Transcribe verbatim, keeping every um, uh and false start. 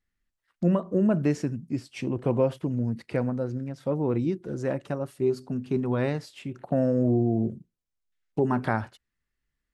Uma, uma desse estilo que eu gosto muito, que é uma das minhas favoritas, é a que ela fez com Kanye West, com o Paul McCartney.